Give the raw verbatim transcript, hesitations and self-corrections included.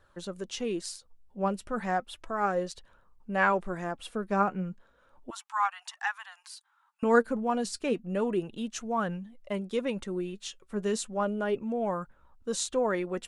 of the chase, once perhaps prized, now perhaps forgotten, was brought into evidence, nor could one escape noting each one, and giving to each, for this one night more, the story which